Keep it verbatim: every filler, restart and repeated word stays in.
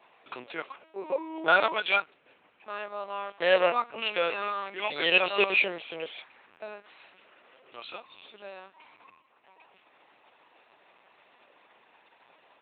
Sıkıntı yok. Merhaba Can. Merhabalar. Merhaba. Hakkında yere düşürmüşsünüz. Evet. Nasıl? Şuraya.